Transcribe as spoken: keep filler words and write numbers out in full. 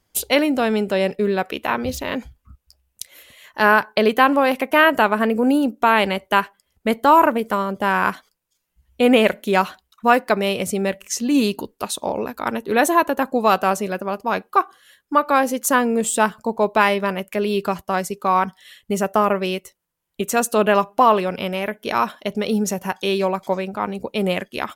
elintoimintojen ylläpitämiseen. Ää, eli tämän voi ehkä kääntää vähän niin, kuin niin päin, että me tarvitaan tämä energia, vaikka me ei esimerkiksi liikuttaisi ollenkaan. Et yleensähän tätä kuvataan sillä tavalla, että vaikka makaisit sängyssä koko päivän, etkä liikahtaisikaan, niin sä tarvit itse asiassa todella paljon energiaa. Että me ihmisethän ei olla kovinkaan niin kuin energia